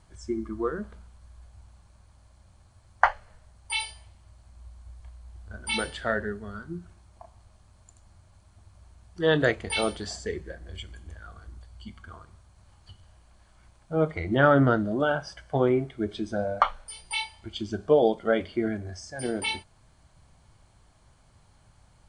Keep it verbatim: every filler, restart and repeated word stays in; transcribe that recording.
It seemed to work. And a much harder one. And I can, I'll just save that measurement now and keep going. Okay, now I'm on the last point, which is a which is a bolt right here in the center of the